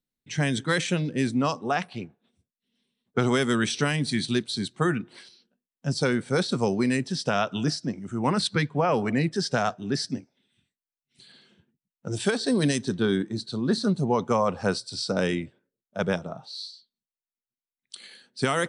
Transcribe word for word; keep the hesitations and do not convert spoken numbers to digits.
Transgression is not lacking, but whoever restrains his lips is prudent. And so, first of all, we need to start listening. If we want to speak well, we need to start listening. And the first thing we need to do is to listen to what God has to say about us. See, I